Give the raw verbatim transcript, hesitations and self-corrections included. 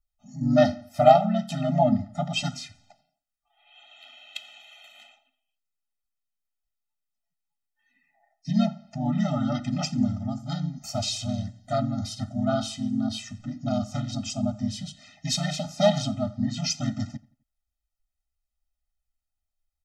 με φράουλα και λεμόνι, κάπως έτσι. Είναι πολύ ωραίο και νόστιμο υγρό, δεν θα σε κάνει να σε κουράσει, να, σου πει, να θέλεις να το σταματήσεις. Ίσα ίσα θέλεις να το ακμίζεις, το επιθυμείς.